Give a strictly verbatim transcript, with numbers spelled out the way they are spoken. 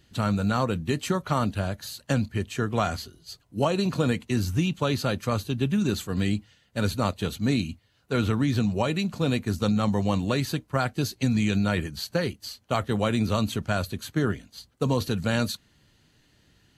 Time the now to ditch your contacts and pitch your glasses. Whiting Clinic is the place I trusted to do this for me, and it's not just me. There's a reason Whiting Clinic is the number one LASIK practice in the United States. Doctor Whiting's unsurpassed experience, the most advanced